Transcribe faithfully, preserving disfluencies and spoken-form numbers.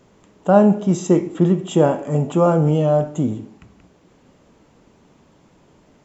Tan Kee Sek Philip Chia and Chua Mia Tee